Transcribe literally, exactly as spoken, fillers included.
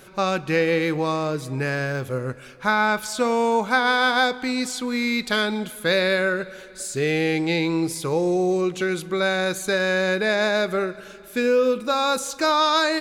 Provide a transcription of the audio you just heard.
A day was never half so happy, sweet and fair, singing soldiers blessed ever filled the sky.